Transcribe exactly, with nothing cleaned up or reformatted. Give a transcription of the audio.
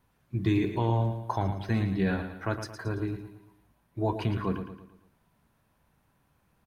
They all complain they're practically working for the